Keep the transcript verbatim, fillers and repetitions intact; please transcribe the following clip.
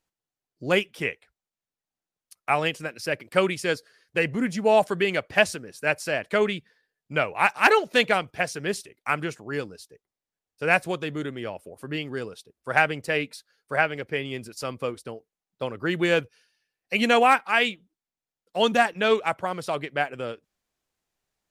Late kick. I'll answer that in a second. Cody says, they booted you off for being a pessimist. That's sad. Cody, no, I, I don't think I'm pessimistic. I'm just realistic. So that's what they booted me off for, for being realistic, for having takes, for having opinions that some folks don't don't agree with. And, you know, I, I on that note, I promise I'll get back to the